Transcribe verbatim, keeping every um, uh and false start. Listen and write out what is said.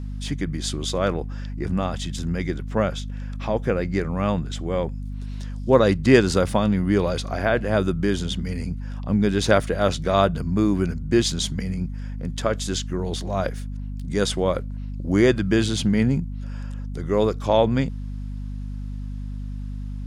She could be suicidal. If not, she'd just mega depressed. How could I get around this? Well, what I did is I finally realized I had to have the business meeting. I'm going to just have to ask God to move in a business meeting and touch this girl's life. Guess what? We had the business meeting. The girl that called me,